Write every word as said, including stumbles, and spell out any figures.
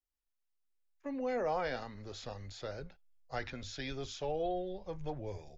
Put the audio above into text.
"From where I am," the sun said, "I can see the soul of the world."